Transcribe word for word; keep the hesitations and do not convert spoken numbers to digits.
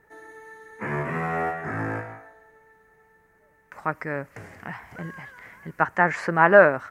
Je crois que elle, elle partage ce malheur.